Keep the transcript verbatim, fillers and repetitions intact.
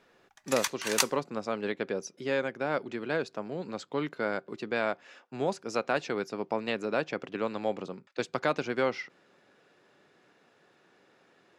Да, слушай, это просто на самом деле капец. Я иногда удивляюсь тому, насколько у тебя мозг затачивается выполнять задачи определенным образом. То есть пока ты живешь